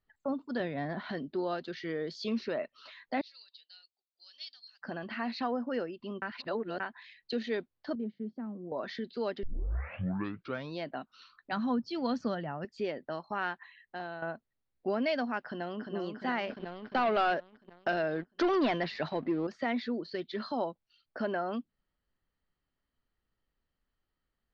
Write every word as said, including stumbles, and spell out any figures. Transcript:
丰富的人很多，就是薪水，但是我觉得国内的话，可能它稍微会有一定的折，就是特别是像我是做这专业的，然后据我所了解的话，呃，国内的话，可能可能你在可能到了呃中年的时候，比如三十五岁之后，可能。